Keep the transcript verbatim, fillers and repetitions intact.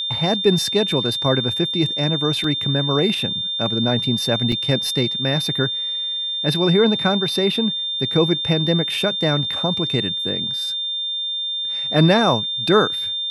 had been scheduled as part of a fiftieth anniversary commemoration of the nineteen seventy Kent State Massacre. As we'll hear in the conversation, the COVID pandemic shutdown complicated things. And now, D E R F,